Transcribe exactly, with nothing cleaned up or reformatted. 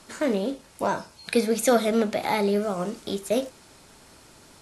honey, well, because we saw him a bit earlier on eating.